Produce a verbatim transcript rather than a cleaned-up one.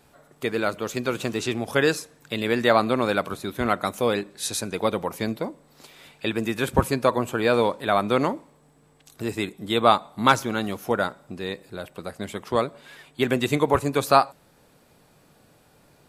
que de las doscientas ochenta y seis mujeres, el nivel de abandono de la prostitución alcanzó el sesenta y cuatro por ciento. El veintitrés por ciento ha consolidado el abandono, es decir, lleva más de un año fuera de la explotación sexual, y el veinticinco por ciento está